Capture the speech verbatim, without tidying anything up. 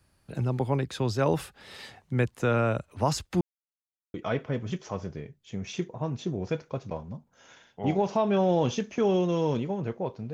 En dan begon ik zo zelf met uh, waspoeder. 아이파이브 십사 세대, 지금 십, 한 십오 세대까지 나왔나? 어. 이거 사면 씨피유는 이거면 될 것 같은데?